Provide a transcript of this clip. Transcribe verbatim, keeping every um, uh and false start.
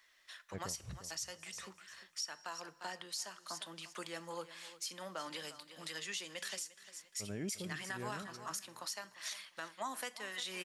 Pour moi, D'accord, c'est pas d'accord. ça du tout. Ça parle pas de ça quand on dit polyamoureux. Sinon, bah, on dirait, on dirait juste j'ai une maîtresse. Ce T'en qui, as eu, ce qui toi, n'a des rien à voir polyamours? en, en ce qui me concerne. Ben, moi, en fait, euh, j'ai